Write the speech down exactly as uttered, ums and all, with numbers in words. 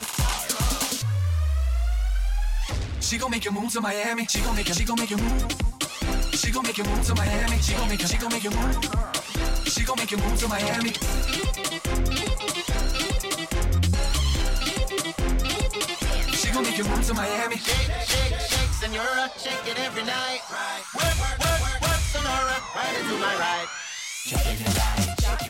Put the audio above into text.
She gon' make you move to Miami. She gon' make you, she gon' make you move. She gon' make you move to Miami. She gon' make you, she gon' make you move. She gon' make you move to Miami. She gon' make you move to Miami. Shake, shake, shake, senora, shake it every night. Right. Work, work, work, work, sonora, right into my ride. Shake it right, shake